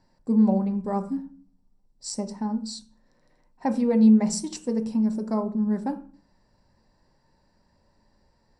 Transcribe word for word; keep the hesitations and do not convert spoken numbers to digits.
"Good morning, brother," said Hans. "Have you any message for the King of the Golden River?"